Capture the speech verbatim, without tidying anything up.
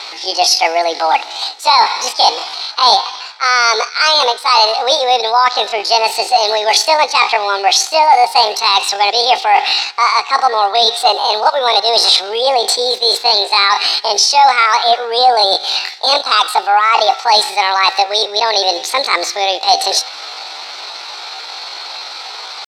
if you just are really bored. So, just kidding. Hey, um, I am excited. We, we've been walking through Genesis, and we were still in chapter one. We're still at the same text. We're going to be here for a, a couple more weeks, and, and what we want to do is just really tease these things out and show how it really impacts a variety of places in our life that we, we don't even, sometimes we don't even pay attention.